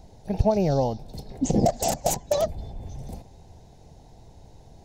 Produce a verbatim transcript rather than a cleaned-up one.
I'm a twenty year old.